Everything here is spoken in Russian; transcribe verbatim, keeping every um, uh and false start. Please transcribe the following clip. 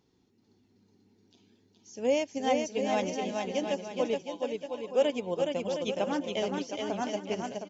СВ финальное соревнование студентов в городе Вологда. Мужские команды, команда